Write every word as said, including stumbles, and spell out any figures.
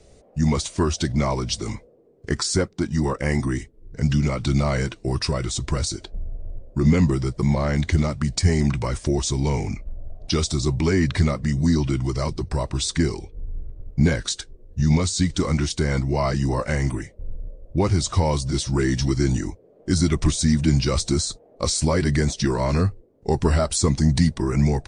You must first acknowledge them. Accept that you are angry, and do not deny it or try to suppress it. Remember that the mind cannot be tamed by force alone, just as a blade cannot be wielded without the proper skill. Next, you must seek to understand why you are angry. What has caused this rage within you? Is it a perceived injustice, a slight against your honor, or perhaps something deeper and more